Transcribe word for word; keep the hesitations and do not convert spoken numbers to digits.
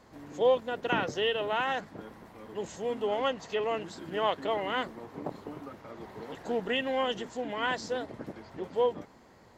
Fogo na traseira lá, no fundo do ônibus, aquele ônibus minhocão lá, e cobrindo um ônibus de fumaça, e o povo